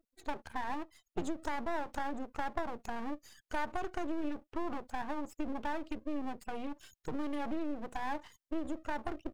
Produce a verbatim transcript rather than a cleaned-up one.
रखा है कि जो काबा होता है, जो कापर होता है, कापर का जो इलेक्ट्रोड होता है उसकी मोटाई कितनी होना चाहिए। तो मैंने अभी भी बताया कि जो कापर की